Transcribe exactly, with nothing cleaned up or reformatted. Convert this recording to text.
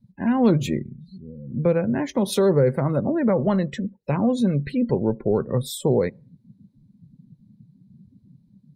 allergies. But a national survey found that only about one in two thousand people report a soy